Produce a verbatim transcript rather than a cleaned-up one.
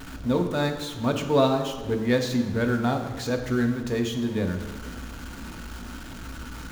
No thanks, much obliged, but yes, he'd better not accept her invitation to dinner.